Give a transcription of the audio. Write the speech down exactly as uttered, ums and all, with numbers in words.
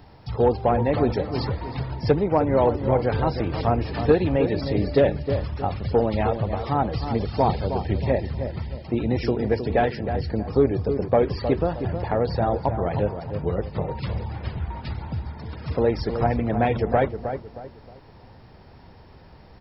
caused by negligence. seventy-one-year-old Roger Hussey plunged thirty metres to his death after falling out of a harness mid-flight over Phuket. The initial investigation has concluded that the boat skipper and parasail operator were at fault. Police are claiming a major break.